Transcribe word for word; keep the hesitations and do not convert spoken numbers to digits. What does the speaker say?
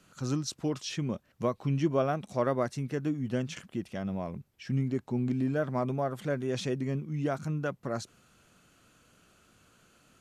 qizil sport shimi va kunji baland qora botinkada uydan chiqib ketgani ma'lum. Shuningdek, ko'ngillilar Madumarovlar yashaydigan uy yaqinida